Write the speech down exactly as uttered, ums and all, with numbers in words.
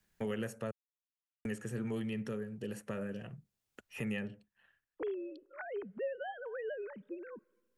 mover la espada. Tenías que hacer el movimiento de, de la espada, era genial.